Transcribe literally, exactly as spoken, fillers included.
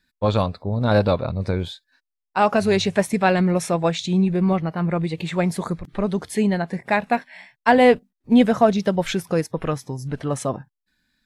w porządku, no ale dobra, no to już... A okazuje się festiwalem losowości i niby można tam robić jakieś łańcuchy produkcyjne na tych kartach, ale nie wychodzi to, bo wszystko jest po prostu zbyt losowe.